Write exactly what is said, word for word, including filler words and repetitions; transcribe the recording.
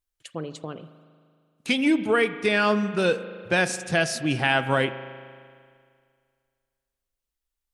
twenty twenty. Can you break down the best tests we have right